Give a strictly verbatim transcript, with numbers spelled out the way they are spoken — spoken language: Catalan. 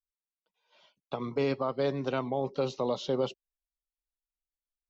També va vendre moltes de les seves